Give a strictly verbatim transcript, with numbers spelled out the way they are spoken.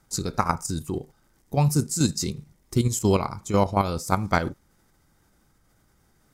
这个大制作，光是置景听说啦就要花了三百五十